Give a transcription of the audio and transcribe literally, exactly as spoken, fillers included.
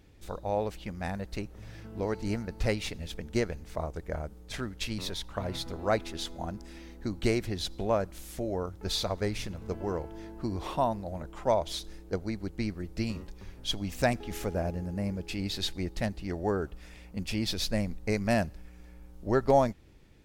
for all of humanity. Lord, the invitation has been given, Father God, through Jesus Christ, the righteous one, who gave his blood for the salvation of the world, who hung on a cross that we would be redeemed. So we thank you for that in the name of Jesus. We attend to your word. In Jesus' name, amen. We're going